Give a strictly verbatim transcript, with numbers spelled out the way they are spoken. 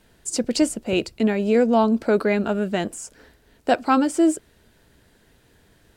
to participate in our year-long program of events that promises